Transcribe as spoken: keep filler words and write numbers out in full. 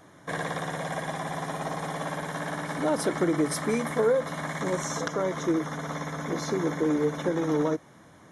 So that's a pretty good speed for it. Let's try to, let's see what the uh, turning the light.